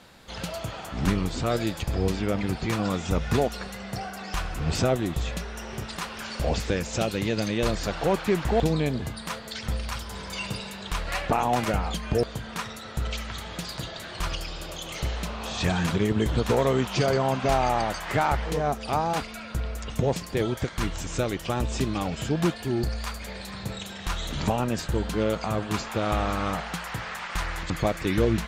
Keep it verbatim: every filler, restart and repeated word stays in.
Milosavljević poziva Milutinova za blok. Milosavljević ostaje sada jedan na jedan sa Kotijem. Tunen. Pa onda sjajan dribling Todorovića i onda kako, a posle te utakmice sa Litvancima u subotu dvanaestog avgusta partija Jović